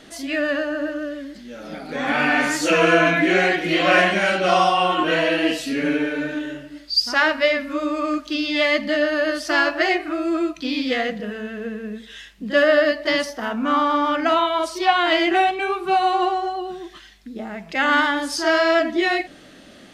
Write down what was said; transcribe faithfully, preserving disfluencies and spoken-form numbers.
Dieu. Il n'y a qu'un seul Dieu qui règne dans les cieux. Savez-vous qui est deux, savez-vous qui est deux? Deux testaments, l'Ancien et le Nouveau. Il n'y a qu'un seul Dieu.